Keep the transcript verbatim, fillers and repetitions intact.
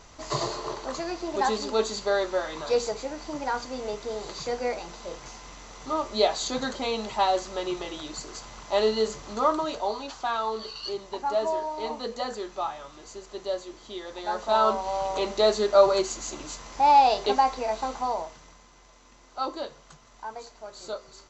Well, Sugar King can which also is be, which is very very nice. Jason, Sugar King can also be making sugar and cakes. No, yes, sugar cane has many many uses, and it is normally only found in the desert. In the desert biome. This is the desert here. They are found in desert oases. Hey, come if, back here. I found coal. Oh, good. I'll make torches. So,